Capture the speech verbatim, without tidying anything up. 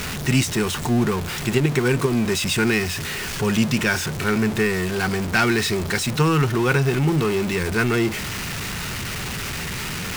triste, oscuro, que tiene que ver con decisiones políticas realmente lamentables en casi todos los lugares del mundo hoy en día. Ya no hay